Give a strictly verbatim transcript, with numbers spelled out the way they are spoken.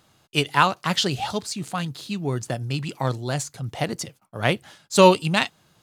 it actually helps you find keywords that maybe are less competitive, all right? So ima-